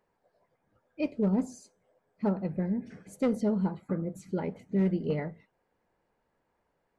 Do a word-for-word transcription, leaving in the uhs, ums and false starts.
It was, however, still so hot from its flight through the air.